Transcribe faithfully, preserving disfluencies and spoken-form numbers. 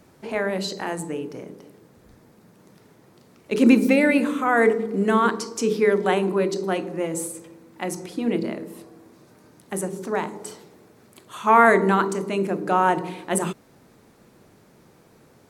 perish as they did. It can be very hard not to hear language like this as punitive, as a threat. Hard not to think of God as a